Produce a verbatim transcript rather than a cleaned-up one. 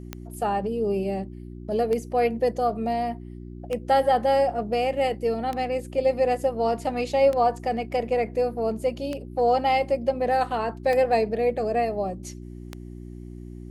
सारी हुई है। मतलब इस पॉइंट पे तो अब मैं इतना ज्यादा अवेयर रहती हूँ ना, मैंने इसके लिए फिर ऐसे वॉच हमेशा ही वॉच कनेक्ट करके रखती हूँ फोन से, कि फोन आए तो एकदम मेरा हाथ पे अगर वाइब्रेट हो रहा है वॉच।